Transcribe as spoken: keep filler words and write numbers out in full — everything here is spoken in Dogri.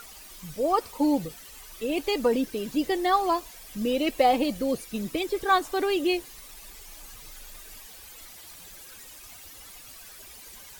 बहुत खूब! एह् ते बड़ी तेजी कन्नै होआ। मेरे पैहे दो सकिंटें च ट्रांसफर होई गे।